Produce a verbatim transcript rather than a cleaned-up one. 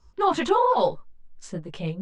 "Not at all," said the king.